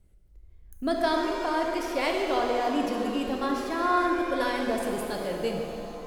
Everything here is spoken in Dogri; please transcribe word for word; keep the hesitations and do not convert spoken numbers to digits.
मकामी पार्क शैह्री रौले आह्‌ली जिंदगी थमां शांत पलायन दा सरिस्ता करदे न।